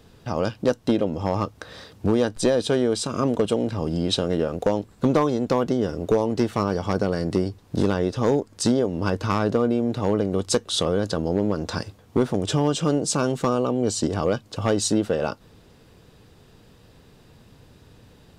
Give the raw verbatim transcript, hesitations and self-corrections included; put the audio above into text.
頭咧一啲都唔苛刻，每日只係需要三個鐘頭以上嘅陽光。咁當然多啲陽光，啲花又開得靚啲。而泥土只要唔係太多黏土，令到積水咧就冇乜問題。每逢初春生花冧嘅時候咧，就可以施肥啦。